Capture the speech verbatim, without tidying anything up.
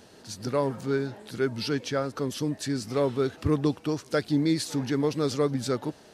zdrowy tryb życia, konsumpcję zdrowych produktów w takim miejscu, gdzie można zrobić zakup.